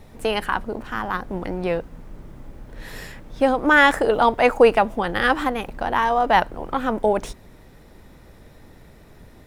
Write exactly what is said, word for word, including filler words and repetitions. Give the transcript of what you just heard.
จริงค่ะคือภาระมันเยอะเยอะมากคือลองไปคุยกับหัวหน้าแผนกก็ได้ว่าแบบหนูต้องทำโอที